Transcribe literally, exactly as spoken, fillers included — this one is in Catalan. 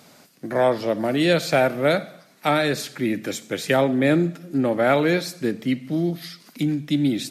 Rosa Maria Serra ha escrit especialment novel·les de tipus intimista.